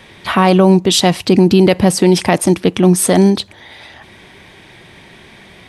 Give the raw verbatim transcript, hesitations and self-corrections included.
Heilung beschäftigen, die in der Persönlichkeitsentwicklung sind.